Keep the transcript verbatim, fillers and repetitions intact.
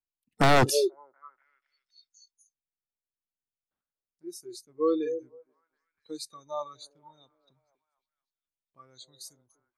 Evet. Neyse işte böyleydi. Birkaç tane araştırma yaptım. Paylaşmak istedim.